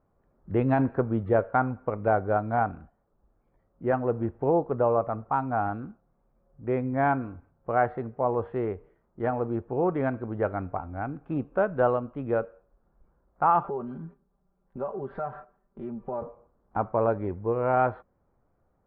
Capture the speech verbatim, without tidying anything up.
dengan kebijakan perdagangan yang lebih pro kedaulatan pangan, dengan pricing policy yang lebih pro dengan kebijakan pangan, kita dalam tiga tahun nggak usah import apalagi beras,